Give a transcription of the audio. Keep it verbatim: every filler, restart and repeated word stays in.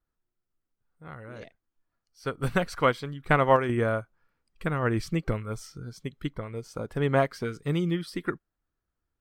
All right. Yeah. So the next question, you kind of already, uh, kind of already sneaked on this, uh, sneak peeked on this. Uh, Timmy Mack says, any new secret